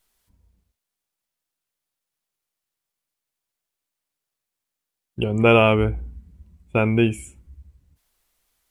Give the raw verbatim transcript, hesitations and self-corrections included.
Gönder abi. Sendeyiz.